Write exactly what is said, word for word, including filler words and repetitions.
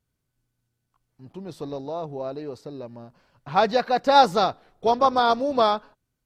Mtume sallallahu alaihi wasallam hajakataza kwamba maamuma